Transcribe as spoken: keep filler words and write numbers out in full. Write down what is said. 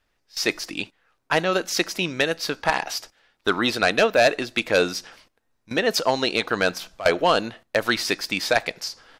sixty, I know that sixty minutes have passed. The reason I know that is because minutes only increments by one every sixty seconds.